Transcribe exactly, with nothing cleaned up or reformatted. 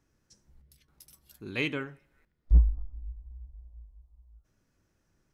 Later.